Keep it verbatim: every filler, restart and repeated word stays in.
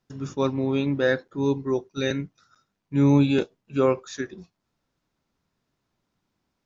before moving back to Brooklyn, New York City.